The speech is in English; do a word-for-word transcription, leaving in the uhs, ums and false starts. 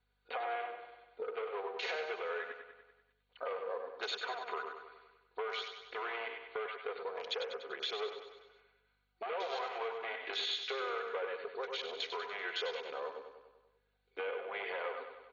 time, the, the vocabulary of discomfort. Verse three, First Thessalonians chapter three, so that no one would be disturbed by these afflictions, for you yourself know that we have